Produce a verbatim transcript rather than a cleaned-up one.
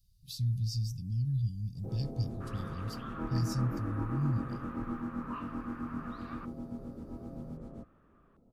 services the motorhome and backpacker travelers passing through Roanoke.